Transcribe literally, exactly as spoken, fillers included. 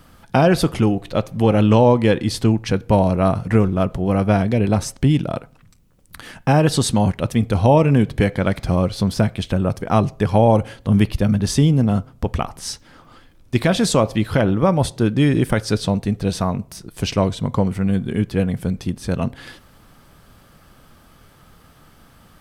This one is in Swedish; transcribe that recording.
Är det så klokt att våra lager i stort sett bara rullar på våra vägar i lastbilar? Är det så smart att vi inte har en utpekad aktör som säkerställer att vi alltid har de viktiga medicinerna på plats? Det kanske är så att vi själva måste, det är faktiskt ett sånt intressant förslag som har kommit från en utredning för en tid sedan.